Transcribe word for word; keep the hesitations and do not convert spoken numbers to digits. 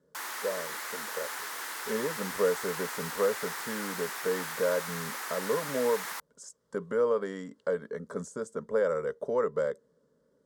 Wow, it's impressive. It is impressive. It's impressive, too, that they've gotten a little more stability and consistent play out of their quarterback